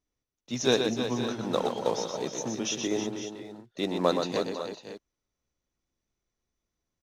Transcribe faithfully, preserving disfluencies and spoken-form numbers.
Diese Erinnerungen können auch aus Reizen bestehen, denen man täglich